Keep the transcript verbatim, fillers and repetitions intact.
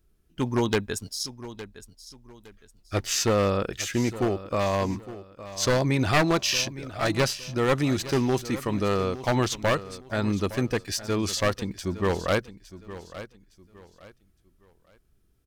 to grow their business. To grow their business. To grow their business. That's uh, extremely That's, cool. Uh, um, cool. Uh, so I mean, how much? So, I, mean, how I guess much, the revenue is still mostly from the commerce part, the and the fintech is still starting to grow, right? To grow, right?